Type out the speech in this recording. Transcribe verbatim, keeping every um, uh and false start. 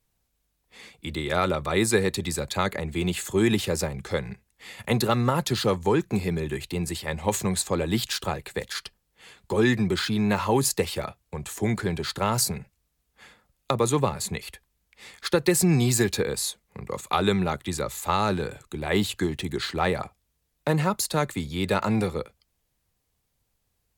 Idealerweise hätte dieser Tag ein wenig fröhlicher sein können. Ein dramatischer Wolkenhimmel, durch den sich ein hoffnungsvoller Lichtstrahl quetscht. Golden beschienene Hausdächer und funkelnde Straßen. Aber so war es nicht. Stattdessen nieselte es, und auf allem lag dieser fahle, gleichgültige Schleier. Ein Herbsttag wie jeder andere.